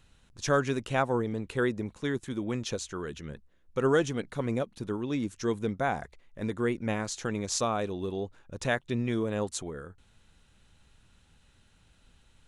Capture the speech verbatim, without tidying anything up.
The charge of the cavalrymen carried them clear through the Winchester regiment, but a regiment coming up to the relief drove them back, and the great mass, turning aside a little, attacked anew and elsewhere.